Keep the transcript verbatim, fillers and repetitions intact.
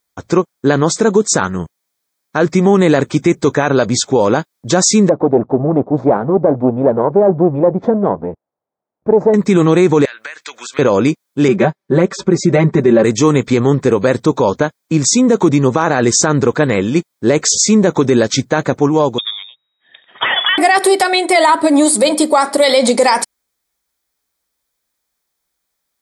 quattro, la nostra Gozzano. Al timone l'architetto Carla Biscuola, già sindaco del comune cusiano dal duemilanove al duemiladiciannove. Presenti l'onorevole Alberto Gusmeroli, Lega, l'ex presidente della regione Piemonte Roberto Cota, il sindaco di Novara Alessandro Canelli, l'ex sindaco della città capoluogo. Gratuitamente l'app News ventiquattro e leggi gratis.